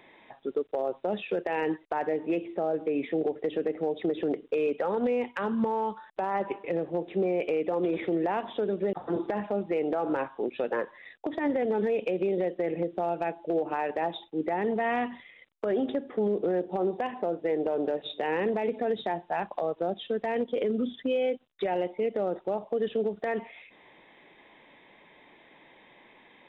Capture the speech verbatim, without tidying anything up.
دو تا بازداشت شدن. بعد از یک سال به ایشون گفته شده که حکمشون اعدامه، اما بعد حکم اعدام ایشون لغو شد و به پانزده سال زندان محکوم شدن. گفتن زندان‌های اوین، قزلحصار و گوهردشت بودن و با اینکه پانزده سال زندان داشتن ولی سال شصت و هفت آزاد شدن که امروز توی جلسه دادگاه خودشون گفتن